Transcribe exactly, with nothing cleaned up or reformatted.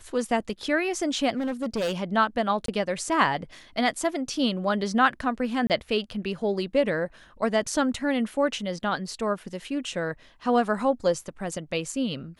was that the curious enchantment of the day had not been altogether sad, and at seventeen one does not comprehend that fate can be wholly bitter, or that some turn in fortune is not in store for the future, however hopeless the present may seem.